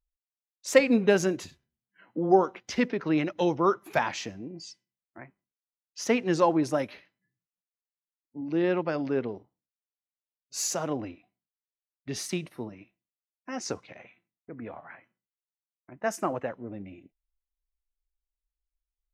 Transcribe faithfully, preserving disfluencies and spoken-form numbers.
Satan doesn't work typically in overt fashions, right? Satan is always like little by little, subtly, deceitfully. That's okay. You'll be all right. Right? That's not what that really means.